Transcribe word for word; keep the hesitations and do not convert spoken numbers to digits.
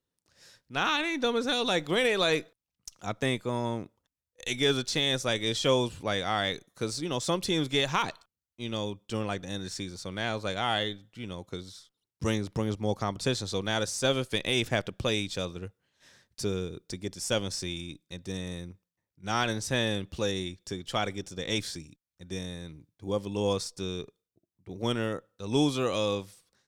Nah, it ain't dumb as hell. Like, granted, like, I think um, it gives a chance. Like, it shows, like, all right, because, you know, some teams get hot, you know, during, like, the end of the season. So now it's like, all right, you know, because brings brings more competition. So now the seventh and eighth have to play each other to to get the seventh seed. And then nine and ten play to try to get to the eighth seed. And then whoever lost, the the winner, the loser of